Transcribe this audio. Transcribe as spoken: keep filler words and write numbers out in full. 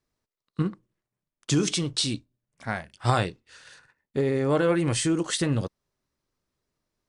ん ?じゅうしちにち。はい。はい。えー、我々今収録してんのが